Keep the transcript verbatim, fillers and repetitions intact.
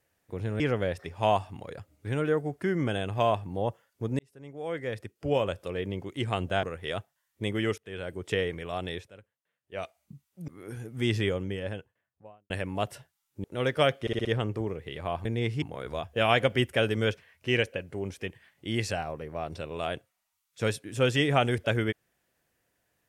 kun siinä oli hirveästi hahmoja. Siinä oli joku kymmenen hahmoa, mutta niistä niinku oikeasti puolet oli niinku ihan tärhiä. Niinku justiinsa kuin Jaime Lannister ja Vision miehen vanhemmat. Ne oli kaikki ihan turhia hahmoja, niin himoivaa. Ja aika pitkälti myös Kirsten Dunstin isä oli vaan sellainen. Se olisi, se olisi ihan yhtä hyvin